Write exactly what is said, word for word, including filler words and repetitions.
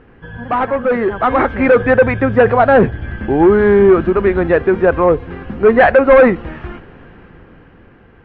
Ba con người, ba con Haki đầu tiên đã bị tiêu diệt các bạn ơi. Ui, chúng đã bị người nhện tiêu diệt rồi. Người nhện đâu rồi?